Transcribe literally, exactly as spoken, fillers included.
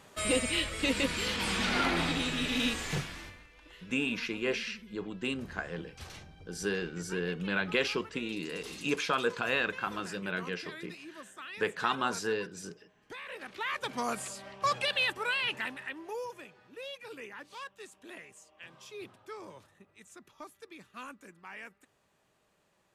די שיש יהודים כאלה. זה, זה מרגש אותי, אי אפשר לתאר כמה זה מרגש אותי, וכמה זה... זה...